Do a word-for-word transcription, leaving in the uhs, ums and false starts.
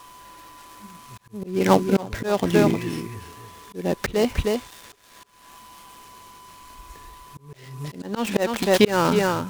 Vous voyez l'ampleur de, de la plaie. plaie. Et maintenant, je vais appliquer un, un,